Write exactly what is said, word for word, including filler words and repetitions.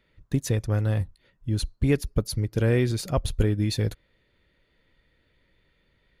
Ticiet vai nē, jūs piecpadsmit reizes apspriedīsiet